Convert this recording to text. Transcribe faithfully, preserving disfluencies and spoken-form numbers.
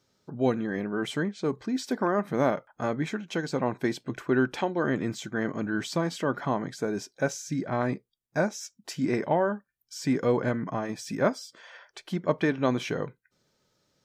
one-year anniversary, so please stick around for that. Uh, be sure to check us out on Facebook, Twitter, Tumblr, and Instagram under SciStar Comics. That is S C I S T A R C O M I C S to keep updated on the show.